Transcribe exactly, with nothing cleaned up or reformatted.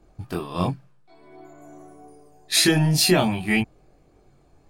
德。身向云